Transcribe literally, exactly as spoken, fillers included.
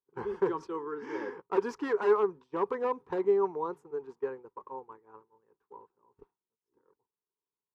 Jumped over his head. I just keep, I, I'm jumping him, pegging him once, and then just getting the, oh my god, I'm only at twelve health. That's terrible.